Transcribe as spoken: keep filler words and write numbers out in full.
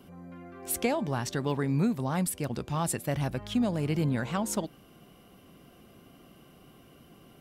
Scale Blaster will remove limescale deposits that have accumulated in your household